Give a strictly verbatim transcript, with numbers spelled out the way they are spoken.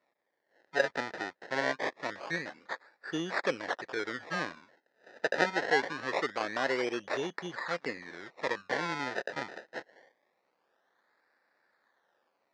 Welcome to Parents on Whom, Who's Domesticating Whom? A conversation hosted by moderator J P Harkinger at a Billionaires Summit.